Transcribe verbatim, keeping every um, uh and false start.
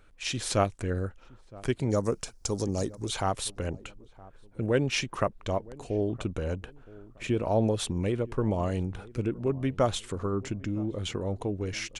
She sat there, thinking of it till the night was half spent, and when she crept up cold to bed, she had almost made up her mind that it would be best for her to do as her uncle wished,